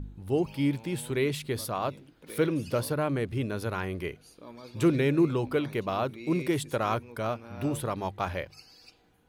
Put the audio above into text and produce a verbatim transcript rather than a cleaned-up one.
वो कीर्ति सुरेश के साथ फिल्म दसरा में भी नजर आएंगे, जो नेनू लोकल के बाद उनके इश्तराक का दूसरा मौका है।